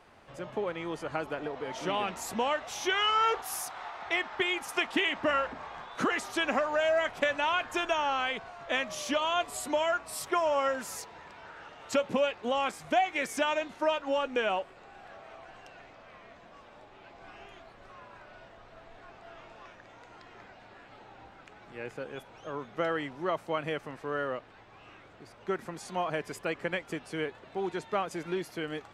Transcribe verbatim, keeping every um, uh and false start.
It's important he also has that little bit of Sean Smart shoots! It beats the keeper. Christian Herrera cannot deny, and Sean Smart scores to put Las Vegas out in front one nil. Yeah, it's a, it's a very rough one here from Ferreira. It's good from Smart here to stay connected to it. The ball just bounces loose to him. It